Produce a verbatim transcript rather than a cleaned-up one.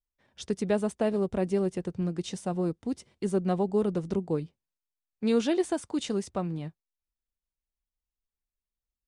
Что тебя заставило проделать этот многочасовой путь из одного города в другой? Неужели соскучилась по мне?